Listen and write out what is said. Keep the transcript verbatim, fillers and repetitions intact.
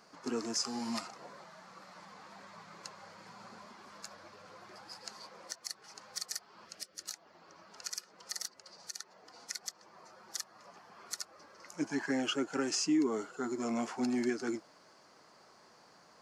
Burada savunma. Это, конечно, красиво, когда на фоне веток